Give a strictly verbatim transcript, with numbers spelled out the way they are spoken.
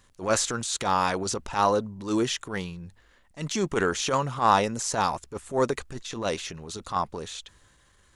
The western sky was a pallid bluish-green, and Jupiter shone high in the south before the capitulation was accomplished.